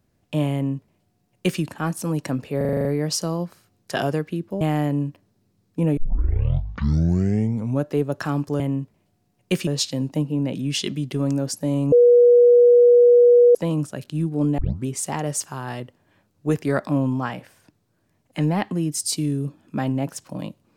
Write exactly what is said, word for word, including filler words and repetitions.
And if you constantly compare yourself to other people and, you know, doing what they've accomplished, and if you're thinking that you should be doing those things, things like you will never be satisfied with your own life. And that leads to my next point,